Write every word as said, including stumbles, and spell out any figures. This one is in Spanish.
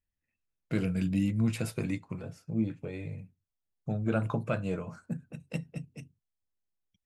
pero en él vi muchas películas. Uy, fue un gran compañero.